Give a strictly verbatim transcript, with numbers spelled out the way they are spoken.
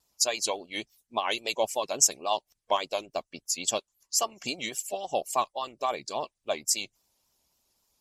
製造與買美國貨等承諾。拜登特別指出，芯片與科學法案帶嚟咗嚟自